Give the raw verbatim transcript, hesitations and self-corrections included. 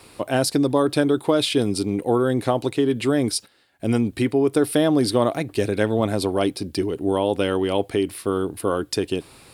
asking the bartender questions and ordering complicated drinks. And then people with their families going, I get it. Everyone has a right to do it. We're all there. We all paid for, for our ticket.